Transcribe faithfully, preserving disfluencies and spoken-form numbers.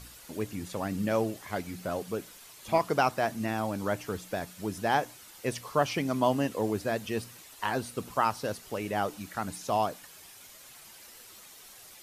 with you, so I know how you felt. But talk about that now in retrospect. Was that as crushing a moment, or was that just as the process played out, you kind of saw it?